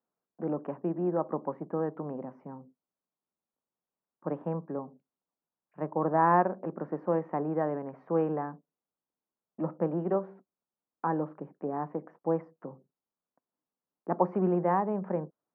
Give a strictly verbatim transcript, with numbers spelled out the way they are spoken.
de lo que has vivido a propósito de tu migración. Por ejemplo, recordar el proceso de salida de Venezuela, los peligros a los que te has expuesto, la posibilidad de enfrentar